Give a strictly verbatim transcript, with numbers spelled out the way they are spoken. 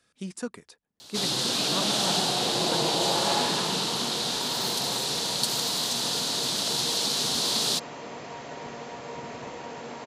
He took it, giving him a sharp